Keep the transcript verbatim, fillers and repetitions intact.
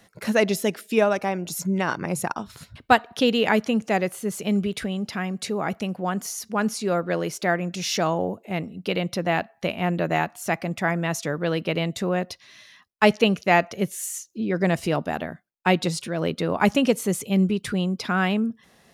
because I just like feel like I'm just not myself. But Katie, I think that it's this in-between time too. I think once once you're really starting to show and get into that, the end of that second trimester, really get into it, I think that it's, you're going to feel better. I just really do. I think it's this in-between time